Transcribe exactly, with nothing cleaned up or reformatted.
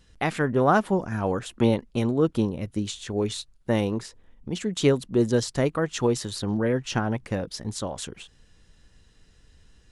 After a delightful hour spent in looking at these choice things, Mister Childs bids us take our choice of some rare china cups and saucers.